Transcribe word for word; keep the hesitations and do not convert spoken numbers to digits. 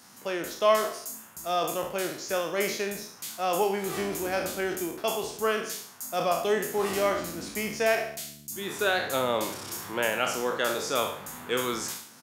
player starts, uh, with our players' accelerations. Uh, what we would do is we'll have the players do a couple sprints, about thirty to forty yards into the speed sack. Speed sack, um, man, that's a workout in itself. It was